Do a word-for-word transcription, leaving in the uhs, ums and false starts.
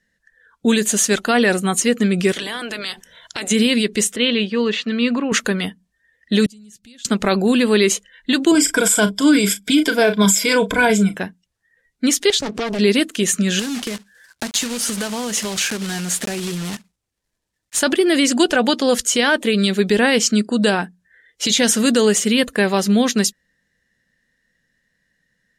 Улицы сверкали разноцветными гирляндами, а деревья пестрели елочными игрушками. Люди неспешно прогуливались, любуясь красотой и впитывая атмосферу праздника. Неспешно падали редкие снежинки, отчего создавалось волшебное настроение. Сабрина весь год работала в театре, не выбираясь никуда. Сейчас выдалась редкая возможность